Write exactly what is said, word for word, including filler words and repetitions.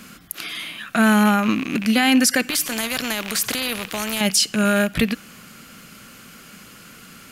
Для эндоскописта, наверное, быстрее выполнять предыдущие